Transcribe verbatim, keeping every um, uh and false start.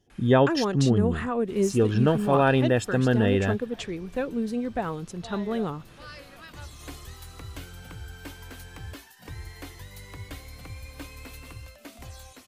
E ao testemunho, se eles não falarem desta maneira,